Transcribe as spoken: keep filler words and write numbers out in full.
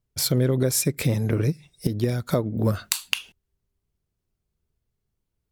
Amasomero ga sekendule egya Kaggwa.